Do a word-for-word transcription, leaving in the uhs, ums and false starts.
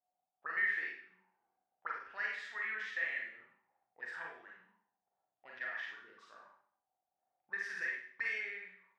from your feet, for the place where you are standing is holy. And Joshua did so. This is a big